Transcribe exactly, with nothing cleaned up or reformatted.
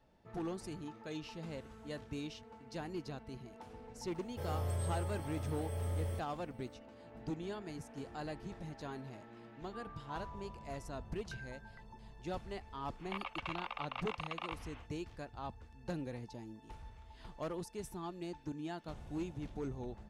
पुलों से ही कई शहर या देश जाने जाते हैं। सिडनी का हार्बर ब्रिज हो या टावर ब्रिज, दुनिया में इसकी अलग ही पहचान है। मगर भारत में एक ऐसा ब्रिज है जो अपने आप में ही इतना अद्भुत है कि उसे देखकर आप दंग रह जाएंगे। और उसके सामने दुनिया का कोई भी पुल हो